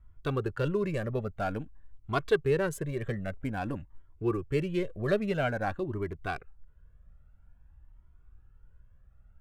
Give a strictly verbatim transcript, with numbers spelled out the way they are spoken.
தமது கல்லூரி அனுபவத்தாலும் மற்ற பேராசிரியர்கள் நட்பினாலும் ஒரு பெரிய உளவியலாளராக உருவெடுத்தார்.